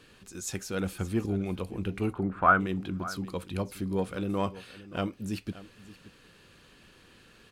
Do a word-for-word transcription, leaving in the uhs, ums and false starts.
sexueller Verwirrung und auch Unterdrückung, vor allem eben in Bezug auf die Hauptfigur, auf Eleanor, ähm, sich be-